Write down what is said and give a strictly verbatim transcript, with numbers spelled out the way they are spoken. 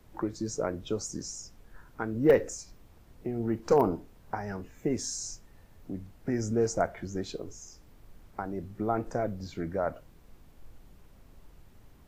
democracy and justice. And yet, in return, I am faced with baseless accusations and a blatant disregard